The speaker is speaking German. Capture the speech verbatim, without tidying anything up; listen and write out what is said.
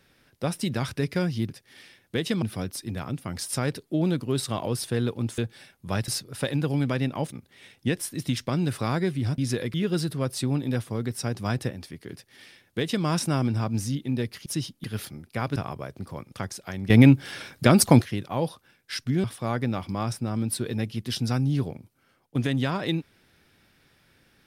dass die Dachdecker, welche ebenfalls in der Anfangszeit ohne größere Ausfälle und weites Veränderungen bei den Aufnahmen. Jetzt ist die spannende Frage, wie hat diese ihre Situation in der Folgezeit weiterentwickelt? Welche Maßnahmen haben Sie in der Krise gegriffen, gab es arbeiten konnten, Vertragseingängen, ganz konkret auch Spürnachfrage nach Maßnahmen zur energetischen Sanierung? Und wenn ja, in